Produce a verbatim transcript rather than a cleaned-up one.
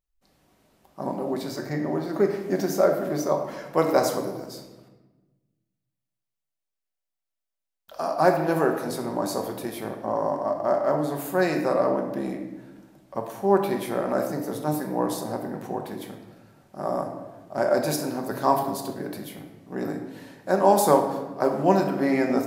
I don't know which is the king or which is the queen. You decide for yourself. But that's what it is. I've never considered myself a teacher. Uh, I, I was afraid that I would be a poor teacher, and I think there's nothing worse than having a poor teacher. Uh, I, I just didn't have the confidence to be a teacher, really. And also, I wanted to be in the